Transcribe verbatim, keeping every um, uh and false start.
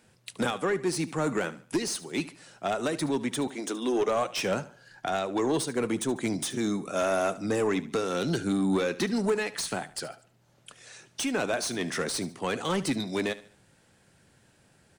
Now, a very busy programme this week. Uh, later we'll be talking to Lord Archer. Uh, we're also going to be talking to uh, Mary Byrne, who uh, didn't win X Factor. Do you know, that's an interesting point. I didn't win it.